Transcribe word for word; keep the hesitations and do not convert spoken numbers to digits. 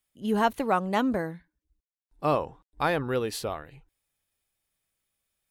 You have the wrong number. Oh, I am really sorry.